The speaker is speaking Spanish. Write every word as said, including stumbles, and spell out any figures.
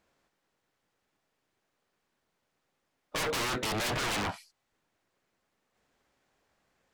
Ok, ok, no hay problema.